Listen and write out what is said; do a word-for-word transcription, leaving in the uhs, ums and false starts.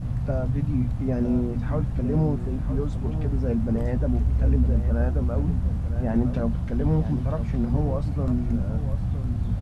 انت فيديو يعني تحاول تكلمه تلاقيه بيظبط كده زي البني ادم وبيتكلم زي البني ادم قوي. يعني انت لو بتكلمه ممكن متعرفش ان هو اصلا